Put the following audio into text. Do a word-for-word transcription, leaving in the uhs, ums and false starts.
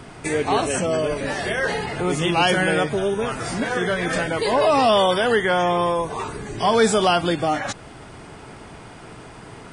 Awesome. It was lively. Turn it up a little bit? You don't need to turn it up. Oh, there we go. Always a lively bunch.